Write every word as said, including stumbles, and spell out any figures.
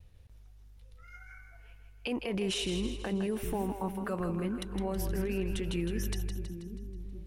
In addition, a new form of government was reintroduced.